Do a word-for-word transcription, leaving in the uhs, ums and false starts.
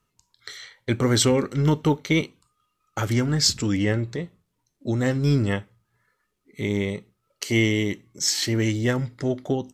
El profesor notó que había una estudiante, una niña, eh, que se veía un poco